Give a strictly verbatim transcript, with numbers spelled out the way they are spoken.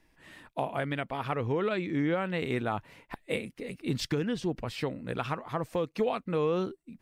Og, og jeg mener bare, har du huller i ørerne, eller en skønhedsoperation, eller har du, har du fået gjort noget